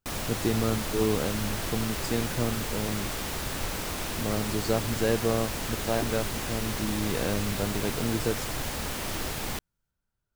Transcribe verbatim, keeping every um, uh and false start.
mit dem man so ähm, kommunizieren kann und man so Sachen selber mit reinwerfen kann, die ähm, dann direkt umgesetzt